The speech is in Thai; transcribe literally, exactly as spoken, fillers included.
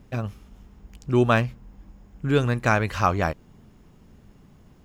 ยังรู้ไหมเรื่องนั้นกลายเป็นข่าวใหญ่